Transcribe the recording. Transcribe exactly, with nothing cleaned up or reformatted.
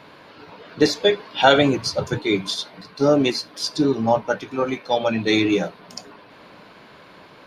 Despite having its advocates, the term is still not particularly common in the area.